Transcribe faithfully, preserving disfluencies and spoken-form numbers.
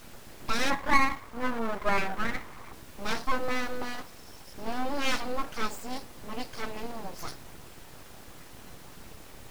Papa n'umugabo na mama n'umwarimukazi muri kaminuza.